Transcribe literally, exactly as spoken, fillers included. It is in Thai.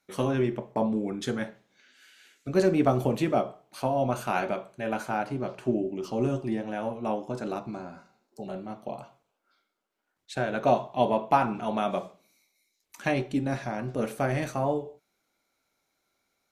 เขาก็จะมีประมูลใช่ไหมมันก็จะมีบางคนที่แบบเขาเอามาขายแบบในราคาที่แบบถูกหรือเขาเลิกเลี้ยงแล้วเราก็จะรับมาตรงนั้นมากกว่าใช่แล้วก็เอามาปั้นเอามาแบบให้กินอาหารเปิดไฟให้เขา